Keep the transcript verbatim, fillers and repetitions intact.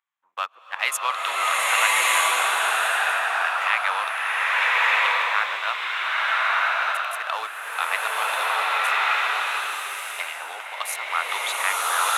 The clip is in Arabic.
ب كنت عايز برضه أسألك عن حاجة برضه المعنى ده، ناس كتير أوي بتبقى عايزة تخرج من العزلة، آآ وهُم أصلًا ما عندهمش حاجة.